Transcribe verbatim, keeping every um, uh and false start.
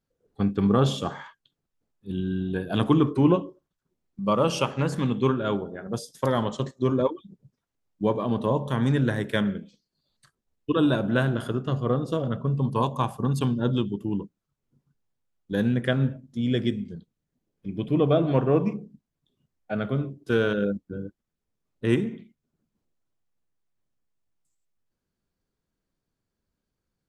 كنت مرشح ال... انا كل بطوله برشح ناس من الدور الاول، يعني بس اتفرج على ماتشات الدور الاول وابقى متوقع مين اللي هيكمل. البطوله اللي قبلها اللي خدتها فرنسا، انا كنت متوقع فرنسا من قبل البطوله لان كانت تقيله جدا. البطوله بقى المره دي انا كنت آه، ايه.